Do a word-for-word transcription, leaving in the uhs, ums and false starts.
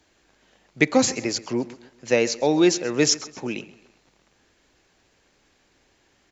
Because it is group, there is always a risk pooling.